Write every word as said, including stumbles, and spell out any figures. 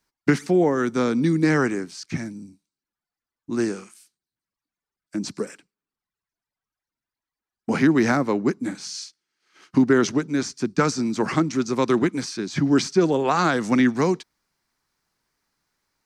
before the new narratives can live and spread. Well, here we have a witness who bears witness to dozens or hundreds of other witnesses who were still alive when he wrote